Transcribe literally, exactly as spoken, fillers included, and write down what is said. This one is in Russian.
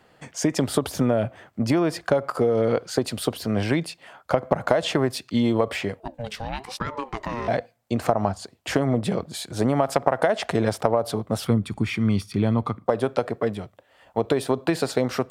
С этим, собственно, делать, как с этим, собственно, жить, как прокачивать и вообще. Информацией. Что ему делать? Заниматься прокачкой или оставаться вот на своем текущем месте? Или оно как пойдет, так и пойдет? Вот, то есть вот ты со своим